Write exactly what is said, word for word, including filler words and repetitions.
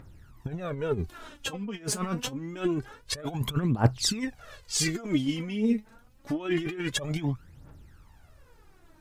왜냐하면 정부 예산안 전면 재검토는 마치 지금 이미 구월 일일 정기국